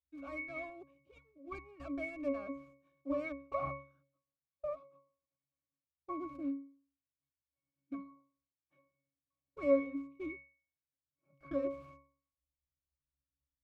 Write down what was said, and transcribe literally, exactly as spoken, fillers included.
I know he wouldn't abandon us. Where? Oh! Oh! What was that? No. Where is he? Chris?